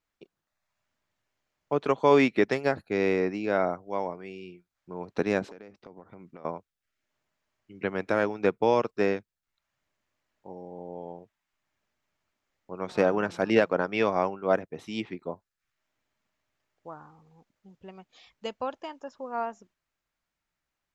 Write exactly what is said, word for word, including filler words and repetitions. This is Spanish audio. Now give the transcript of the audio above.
Otro hobby que tengas que digas, wow, a mí me gustaría hacer esto, por ejemplo, implementar algún deporte o, o no sé, alguna Wow, salida con amigos a un lugar específico. wow. Deporte, antes jugabas